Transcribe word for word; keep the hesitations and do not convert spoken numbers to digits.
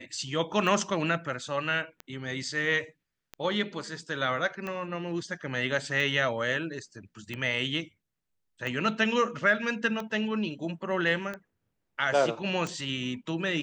si yo conozco a una persona y me dice, oye, pues este, la verdad que no, no me gusta que me digas ella o él, este, pues dime ella. O sea, yo no tengo, realmente no tengo ningún problema, así Claro. como si tú me